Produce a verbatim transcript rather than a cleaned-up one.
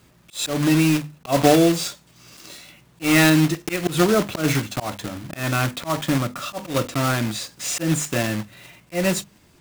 so many bubbles. And it was a real pleasure to talk to him. And I've talked to him a couple of times since then. And it's